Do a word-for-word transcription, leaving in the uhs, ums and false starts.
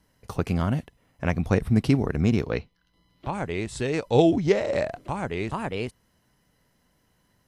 clicking on it, and I can play it from the keyboard immediately. Party, say, oh yeah! Party, party.